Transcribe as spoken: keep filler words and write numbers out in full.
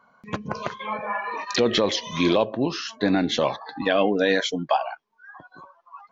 Tots els guilopos tenen sort, ja ho deia son pare.